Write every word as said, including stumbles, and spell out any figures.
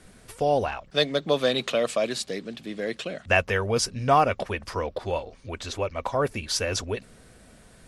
fallout. I think Mick Mulvaney clarified his statement to be very clear. That there was not a quid pro quo, which is what McCarthy says wit.